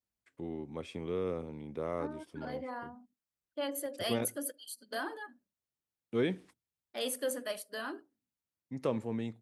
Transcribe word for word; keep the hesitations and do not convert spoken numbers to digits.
Tipo, machine learning, dados, Ah, que tudo mais, tipo. legal. Que é, você- Você é isso conhece? que você está estudando? Oi? É isso que você está estudando? Então, me formei em